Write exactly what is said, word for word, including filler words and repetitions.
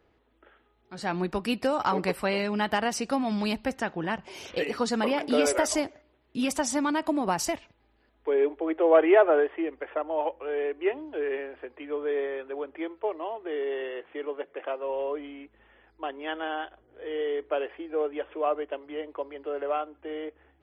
O sea, muy poquito, muy aunque poquito. Fue una tarde así como muy espectacular. Sí, eh, José María, ¿y esta, se, ¿y esta semana cómo va a ser? Pues un poquito variada, es decir, empezamos eh, bien, eh, en sentido de, de buen tiempo, ¿no? De cielos despejados hoy, mañana eh, parecido, día suave también, con viento de levante,